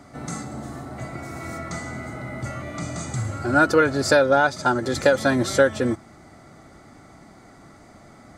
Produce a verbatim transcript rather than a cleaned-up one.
And that's what it just said last time. It just kept saying searching.